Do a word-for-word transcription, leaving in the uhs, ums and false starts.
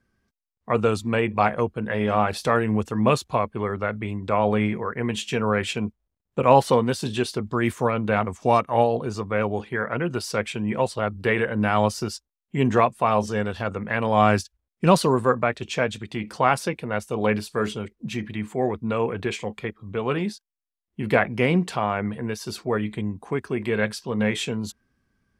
are those made by OpenAI, starting with their most popular, that being DALL-E or image generation. But also, and this is just a brief rundown of what all is available here under this section, you also have data analysis. You can drop files in and have them analyzed. You can also revert back to ChatGPT Classic, and that's the latest version of G P T four with no additional capabilities. You've got game time, and this is where you can quickly get explanations